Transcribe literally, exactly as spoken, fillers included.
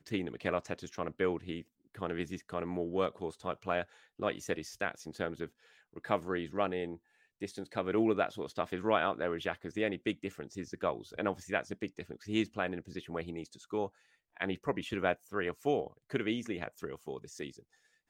team that Mikel Arteta is trying to build. He kind of is this kind of more workhorse type player. Like you said, his stats in terms of recoveries, running, distance covered, all of that sort of stuff is right out there with Xhaka's. The only big difference is the goals. And obviously that's a big difference. He is playing in a position where he needs to score, and he probably should have had three or four. Could have easily had three or four this season.